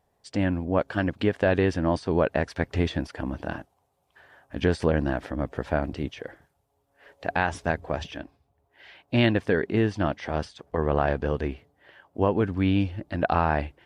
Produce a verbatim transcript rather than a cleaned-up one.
understand what kind of gift that is and also what expectations come with that. I just learned that from a profound teacher. To ask that question. And if there is not trust or reliability, what would we and I